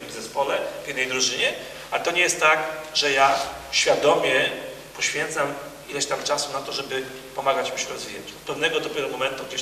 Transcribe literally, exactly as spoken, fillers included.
w zespole, w jednej drużynie, ale to nie jest tak, że ja świadomie poświęcam ileś tam czasu na to, żeby pomagać mu się rozwijać. Od pewnego dopiero momentu gdzieś